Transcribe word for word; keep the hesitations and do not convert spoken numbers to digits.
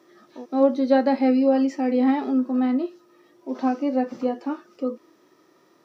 और जो ज़्यादा हैवी वाली साड़ियाँ हैं उनको मैंने उठा के रख दिया था, क्योंकि